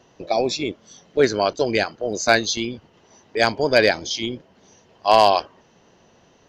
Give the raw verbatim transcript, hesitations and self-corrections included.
很高兴，为什么中两碰三星，两碰的两星啊？